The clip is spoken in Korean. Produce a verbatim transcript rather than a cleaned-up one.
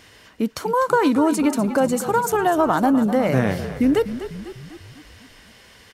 이 통화가 이루어지기 전까지 설왕설래가 많았는데 네. 윤 대